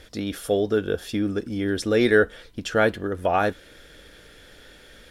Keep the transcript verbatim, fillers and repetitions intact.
He folded a few years later. He tried to revive